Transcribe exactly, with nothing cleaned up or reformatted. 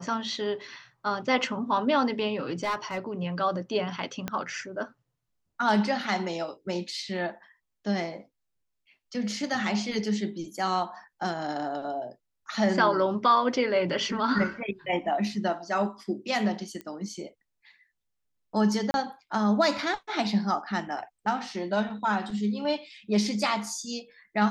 像是呃在城隍庙那边有一家排骨年糕的店，还挺好吃的。啊，这还没有没吃，对，就吃的还是就是比较呃很小笼包这类的是吗？对，这一类的，是的，比较普遍的这些东西。我觉得呃外滩还是很好看的。当时的话，就是因为也是假期，然